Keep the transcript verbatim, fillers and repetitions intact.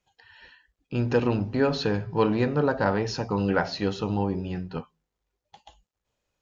interrumpióse volviendo la cabeza con gracioso movimiento.